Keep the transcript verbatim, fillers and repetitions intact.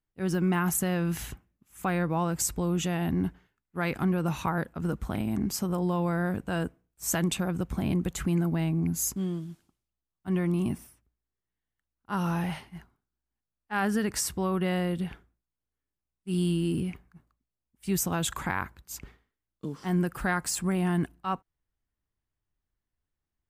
there was a massive fireball explosion right under the heart of the plane. So the lower, the center of the plane between the wings mm. underneath. Uh, as it exploded, the fuselage cracked. Oof. And the cracks ran up